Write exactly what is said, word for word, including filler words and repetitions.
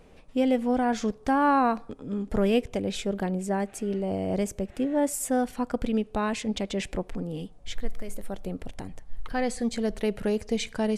Ele vor ajuta proiectele și organizațiile respective să facă primii pași în ceea ce își propun ei. Și cred că este foarte important. Care sunt cele trei proiecte și care